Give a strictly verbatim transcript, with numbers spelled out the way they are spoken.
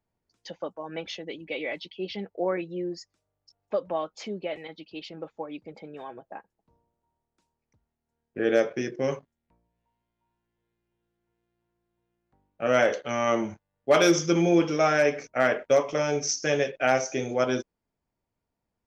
to football. Make sure that you get your education, or use football to get an education before you continue on with that. Hear that, people? All right. Um, what is the mood like? All right. Dockland Stennett asking, what is